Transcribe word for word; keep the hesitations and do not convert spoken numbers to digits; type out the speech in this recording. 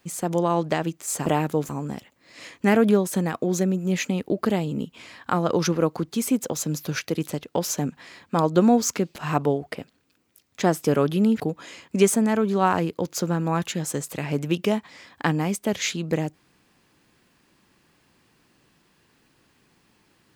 sa volal David Sarávo-Wallner. Narodil sa na území dnešnej Ukrajiny, ale už v roku tisícosemstoštyridsaťosem mal domovské v Habovke. Časť rodiny, kde sa narodila aj otcova mladšia sestra Hedviga a najstarší brat